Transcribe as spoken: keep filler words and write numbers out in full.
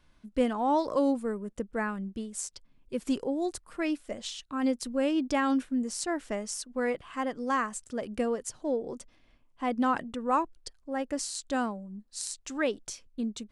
been all over with the brown beast. If the old crayfish, on its way down from the surface, where it had at last let go its hold, had not dropped like a stone straight into